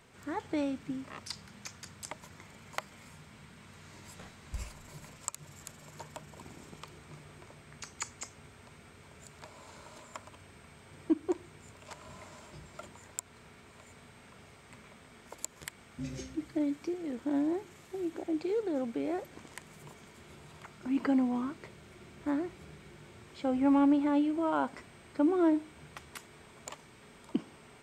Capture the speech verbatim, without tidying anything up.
Hi, baby. What you gonna do, huh? What you gonna do, little bit? Are you gonna walk? Huh? Show your mommy how you walk. Come on.